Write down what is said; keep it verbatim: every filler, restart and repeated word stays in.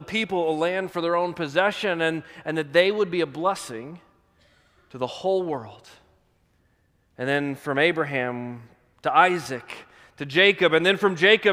people a land for their own possession, and, and that they would be a blessing to the whole world. And then from Abraham to Isaac to Jacob, and then from Jacob